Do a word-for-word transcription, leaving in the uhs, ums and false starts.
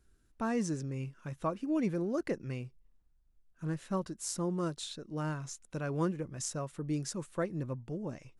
despises me, I thought. He won't even look at me. And I felt it so much at last that I wondered at myself for being so frightened of a boy.